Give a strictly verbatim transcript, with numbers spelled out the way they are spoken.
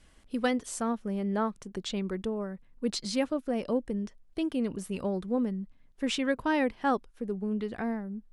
He went softly and knocked at the chamber door, which Giroflée opened, thinking it was the old woman, for she required help for the wounded arm.